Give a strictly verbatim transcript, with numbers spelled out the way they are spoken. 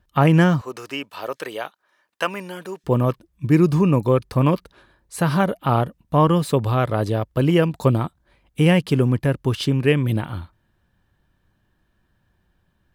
ᱟᱭᱱᱟ ᱦᱩᱫᱦᱩᱫᱤ ᱵᱷᱟᱨᱚᱛ ᱨᱮᱭᱟᱜ ᱛᱟᱢᱤᱞᱱᱟᱲᱩ ᱯᱚᱱᱚᱛ ᱵᱤᱨᱩᱫᱷᱩᱱᱚᱜᱚᱨ ᱛᱷᱚᱱᱚᱛ ᱥᱟᱦᱟᱨ ᱟᱨ ᱯᱳᱣᱨᱚᱥᱚᱵᱷᱟ ᱨᱟᱡᱟᱯᱟᱞᱤᱭᱟᱢ ᱠᱷᱚᱱᱟᱜ ᱮᱭᱟᱭ ᱠᱤᱞᱳᱢᱤᱴᱟᱨ ᱯᱩᱪᱷᱤᱢ ᱨᱮ ᱢᱮᱱᱟᱜᱼᱟ ᱾